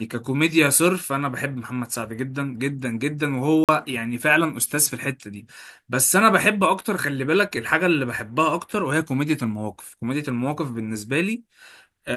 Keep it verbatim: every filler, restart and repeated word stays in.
ككوميديا صرف انا بحب محمد سعد جدا جدا جدا، وهو يعني فعلا استاذ في الحته دي. بس انا بحب اكتر، خلي بالك الحاجه اللي بحبها اكتر وهي كوميديا المواقف. كوميديا المواقف بالنسبه لي